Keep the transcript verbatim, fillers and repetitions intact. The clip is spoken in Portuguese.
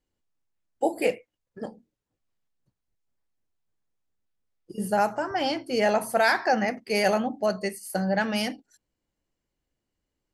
Por quê? Não- Exatamente, ela fraca, né? Porque ela não pode ter esse sangramento.